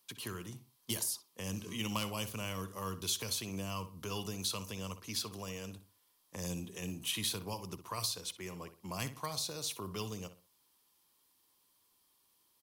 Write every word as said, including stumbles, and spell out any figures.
Security. Yes. And, you know, my wife and I are, are discussing now building something on a piece of land. And and she said, what would the process be? I'm like, my process for building a